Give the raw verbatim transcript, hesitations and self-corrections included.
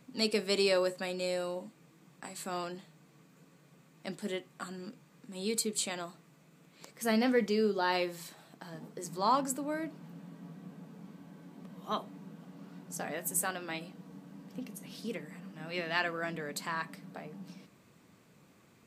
make a video with my new iPhone and put it on my YouTube channel. Because I never do live, uh, is vlogs the word? Whoa. Sorry, that's the sound of my, I think it's a heater. I don't know, either that or we're under attack by